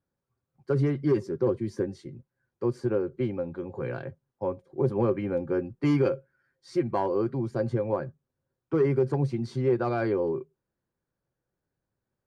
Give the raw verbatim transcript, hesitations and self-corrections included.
这些业者都有去申请，都吃了闭门羹回来。哦，为什么会有闭门羹？第一个，信保额度三千万，对一个中型企业大概有